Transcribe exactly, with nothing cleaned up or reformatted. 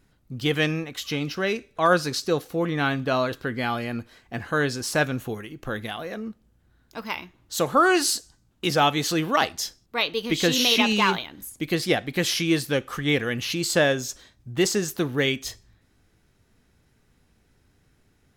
given exchange rate, ours is still forty-nine dollars per galleon, and hers is seven forty per galleon. Okay. So hers is obviously right. Right, because, because she made she, up galleons. Because, yeah, because she is the creator, and she says, this is the rate